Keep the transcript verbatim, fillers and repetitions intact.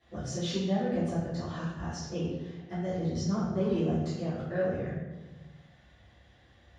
Love says she never gets up until half past eight and that it is not ladylike to get up earlier.